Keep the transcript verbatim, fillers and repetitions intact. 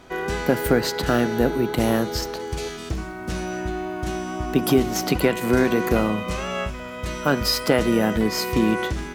the first time that we danced, begins to get vertigo, unsteady on his feet.